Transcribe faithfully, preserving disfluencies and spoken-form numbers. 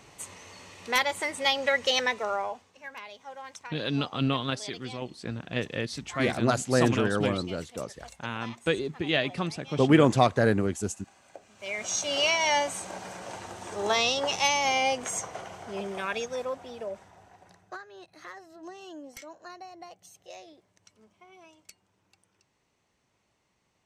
Madison's named her Gamma Girl. Here, Maddie, hold on tight. Yeah, not, not unless it results in a, it's a trade. Yeah, unless Landry or one of them guys does, yeah. Um, but, but yeah, it comes to that question. But we don't talk that into existence. There she is, laying eggs. You naughty little beetle. Mommy, it has wings. Don't let it escape. Okay.